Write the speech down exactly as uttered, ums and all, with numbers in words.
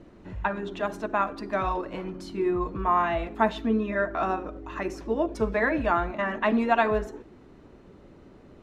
I was just about to go into my freshman year of high school, so very young, and I knew that I was